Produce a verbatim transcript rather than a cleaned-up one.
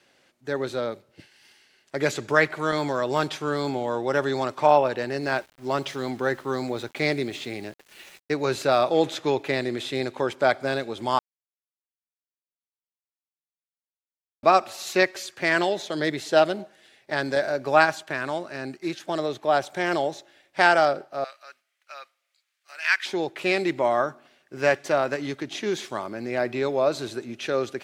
there was a, I guess, a break room or a lunch room or whatever you want to call it. And in that lunch room, break room was a candy machine. It, it was an old school candy machine. Of course, back then it was modern. About six panels or maybe seven, and a glass panel. And each one of those glass panels had a, a, a, a an actual candy bar that uh, that you could choose from. And the idea was is that you chose the